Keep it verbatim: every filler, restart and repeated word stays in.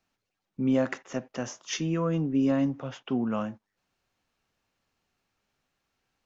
Mi akceptas ĉiujn viajn postulojn.